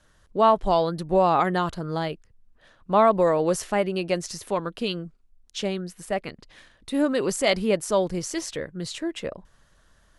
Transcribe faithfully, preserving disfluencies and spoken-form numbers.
Walpole and Dubois are not unlike. Marlborough was fighting against his former king, James the Second, to whom it was said he had sold his sister, Miss Churchill.